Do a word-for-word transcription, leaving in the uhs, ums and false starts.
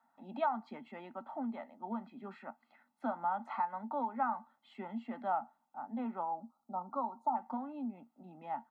一定要解决一个痛点的一个问题，就是怎么才能够让玄学的呃内容能够在公益里里面